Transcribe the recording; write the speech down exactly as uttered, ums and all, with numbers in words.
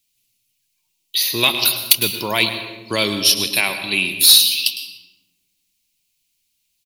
Pluck the bright rose without leaves.